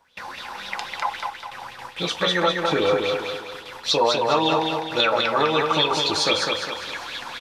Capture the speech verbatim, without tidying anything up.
Just bring it up to it, so I know that I'm really close to center.